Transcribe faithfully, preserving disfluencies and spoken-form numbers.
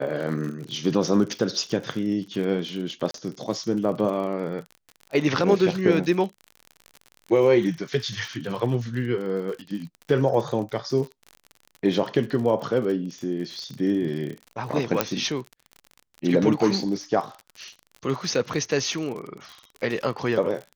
Euh, je vais dans un hôpital psychiatrique, euh, je, je passe trois semaines là-bas. euh, Ah, il est vraiment faire devenu euh, comment? dément. Ouais, ouais, il est, en fait, il, il a vraiment voulu. euh, il est tellement rentré dans le perso. Et genre, quelques mois après, bah, il s'est suicidé. Et Ah enfin, ouais, après le ouais, c'est film. chaud. Et Parce il que a pour même le pas eu coup, son Oscar. pour le coup, sa prestation, euh, elle est Ah incroyable. ouais.